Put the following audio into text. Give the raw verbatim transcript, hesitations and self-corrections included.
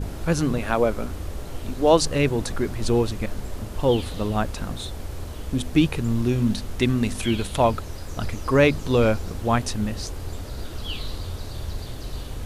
Presently, however, he was able to grip his oars again and pull for the lighthouse, whose beacon loomed dimly through the fog like a great blur of whiter mist.